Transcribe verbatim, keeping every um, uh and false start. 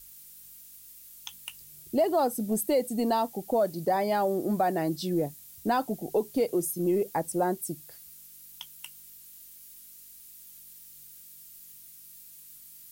Lagos bụ steeti dị n'akụkụ ọdịda anyanwụ mba Naịjirịa, n'akụkụ oké osimiri Atlantic.